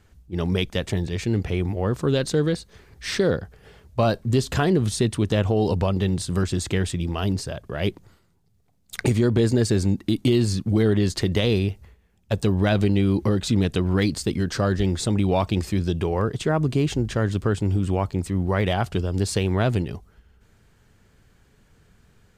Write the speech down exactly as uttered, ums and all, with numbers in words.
you know, make that transition and pay more for that service? Sure. But this kind of sits with that whole abundance versus scarcity mindset, right? If your business is is where it is today at the revenue, or excuse me, at the rates that you're charging somebody walking through the door, it's your obligation to charge the person who's walking through right after them the same revenue.